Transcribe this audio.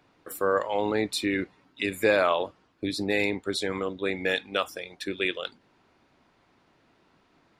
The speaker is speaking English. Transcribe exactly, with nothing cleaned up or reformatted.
refer only to Yvel, whose name presumably meant nothing to Leland.